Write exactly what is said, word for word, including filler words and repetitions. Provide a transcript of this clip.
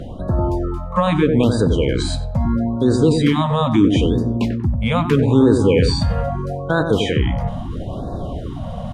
Private messages. Is this Yamaguchi? Yakan, who is this? Atashi.